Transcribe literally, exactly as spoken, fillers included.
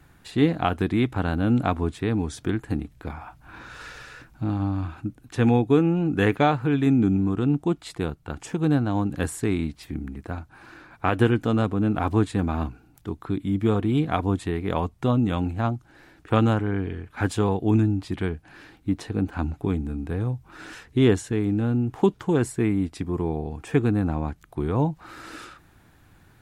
아들이 바라는 아버지의 모습일 테니까. 어, 제목은 내가 흘린 눈물은 꽃이 되었다. 최근에 나온 에세이집입니다. 아들을 떠나보낸 아버지의 마음, 또 그 이별이 아버지에게 어떤 영향, 변화를 가져오는지를 이 책은 담고 있는데요. 이 에세이는 포토 에세이집으로 최근에 나왔고요.